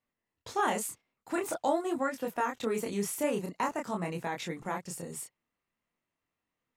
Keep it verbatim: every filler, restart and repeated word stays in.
Plus, Quince only works with factories that use safe and ethical manufacturing practices.